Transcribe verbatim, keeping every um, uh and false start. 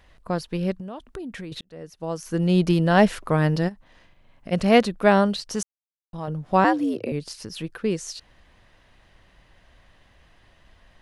Crosby had not been treated as was the needy knife grinder, and had ground to sit upon while he urged his request.